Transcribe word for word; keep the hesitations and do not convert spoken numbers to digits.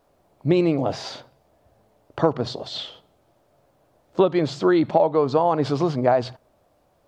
meaningless, purposeless. Philippians three, Paul goes on. He says, listen, guys,